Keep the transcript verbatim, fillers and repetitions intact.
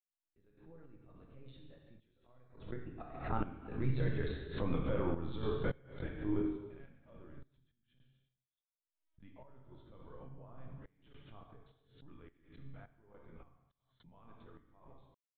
is a quarterly publication that features articles written by economists and researchers from the Federal Reserve Bank of Saint Louis and other institutions. The articles cover a wide range of topics related to macroeconomics, monetary policy,